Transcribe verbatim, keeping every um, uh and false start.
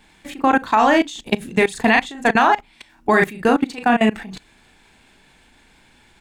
if you go to college, if there's connections or not, or if you go to take on an apprenticeship,